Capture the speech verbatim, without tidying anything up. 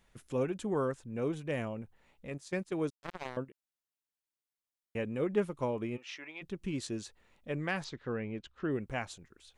It floated to Earth, nose down, and since it was unarmed, he had no difficulty in shooting it to pieces and massacring its crew and passengers.